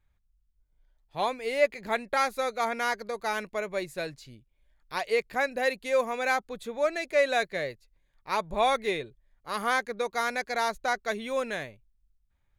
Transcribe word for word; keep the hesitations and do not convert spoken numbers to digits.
हम एक घण्टासँ गहनाक दोकान पर बैसल छी आ एखन धरि क्यौ हमरा पुछबो नहि कयलक अछि। आब भऽ गेल, अहाँक दोकानक रास्ता कहियो नहि।